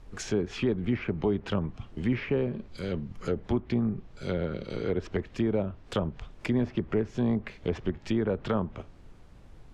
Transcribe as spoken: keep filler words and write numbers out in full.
Svijet više boji Trumpa. Više Putin respektira Trumpa. Kineski predsjednik respektira Trumpa.